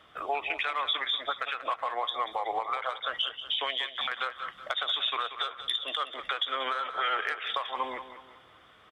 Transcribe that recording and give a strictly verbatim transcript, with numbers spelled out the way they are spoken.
Olsun ki, hər hansı bir istintaq məsələsinin aparılması ilə bağlı ola bilər. Hərçənd ki, son yeddi ayda əsaslı surətdə istintaq müddətinin və ev saxlığının